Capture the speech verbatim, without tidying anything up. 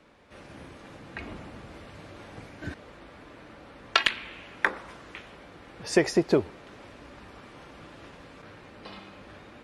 sixty-two.